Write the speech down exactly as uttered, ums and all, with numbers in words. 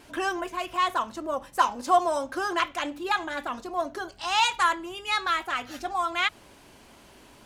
ครึ่งไม่ใช่แค่สองชั่วโมงสองชั่วโมงครึ่งนัดกันเที่ยงมาสองชั่วโมงครึ่งเอ๊ะตอนนี้เนี่ยมาสายกี่ชั่วโมงนะ